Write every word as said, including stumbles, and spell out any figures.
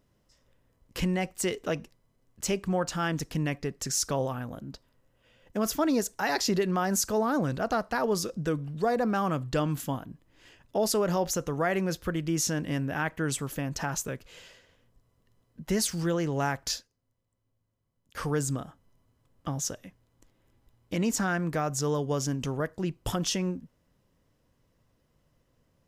connect it, like take more time to connect it to Skull Island. And what's funny is I actually didn't mind Skull Island. I thought that was the right amount of dumb fun. Also, it helps that the writing was pretty decent and the actors were fantastic. This really lacked charisma, I'll say. Anytime Godzilla wasn't directly punching